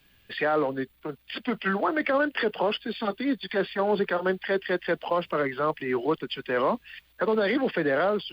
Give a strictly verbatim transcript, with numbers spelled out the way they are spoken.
On est un petit peu plus loin, mais quand même très proche. Santé, éducation, c'est quand même très, très, très proche, par exemple, les routes, et cetera. Quand on arrive au fédéral,